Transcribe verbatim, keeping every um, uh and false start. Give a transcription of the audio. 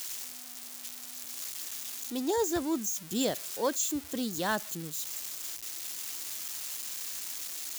Меня зовут Сбер, очень приятный.